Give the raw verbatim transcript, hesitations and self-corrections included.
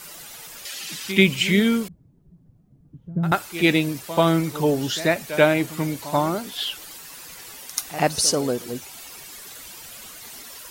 Did you start getting phone calls that day from clients? Absolutely.